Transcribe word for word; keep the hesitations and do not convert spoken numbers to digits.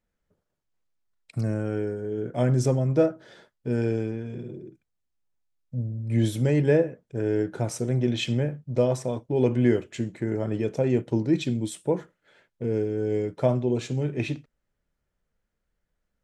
Ee, aynı zamanda e, yüzmeyle e, kasların gelişimi daha sağlıklı olabiliyor. Çünkü hani yatay yapıldığı için bu spor e, kan dolaşımı eşit